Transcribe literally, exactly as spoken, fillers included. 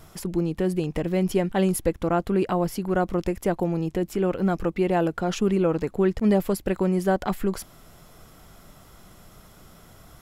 Subunități de intervenție ale inspectoratului au asigurat protecția comunităților în apropierea lăcașurilor de cult, unde a fost preconizat aflux